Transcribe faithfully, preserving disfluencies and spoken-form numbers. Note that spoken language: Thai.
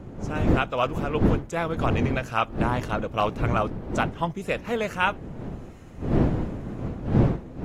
ใช่ครับแต่ว่าลูกค้ารบกวนแจ้งไว้ก่อนนิดนึงนะครับได้ครับเดี๋ยวเราทางเราจัดห้องพิเศษให้เลยครับ